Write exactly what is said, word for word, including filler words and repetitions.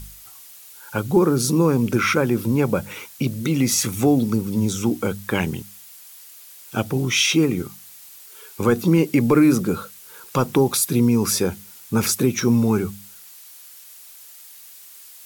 А горы зноем дышали в небо, и бились волны внизу о камень. А по ущелью, во тьме и брызгах, поток стремился навстречу морю.